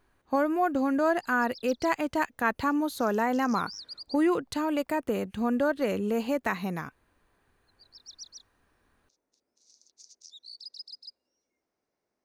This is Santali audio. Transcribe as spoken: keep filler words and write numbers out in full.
ᱦᱚᱲᱢᱚ ᱰᱷᱚᱸᱰᱚᱨ ᱟᱨ ᱮᱴᱟᱜ ᱮᱴᱟᱜ ᱠᱟᱴᱷᱟᱢᱳ ᱥᱚᱞᱟᱭ ᱞᱟᱢᱟ ᱦᱩᱭᱩᱜ ᱴᱷᱟᱣ ᱞᱮᱠᱟᱛᱮ ᱰᱷᱚᱸᱰᱚᱨ ᱨᱮ ᱞᱮᱦᱮ ᱛᱟᱦᱮᱸᱱᱟ ᱾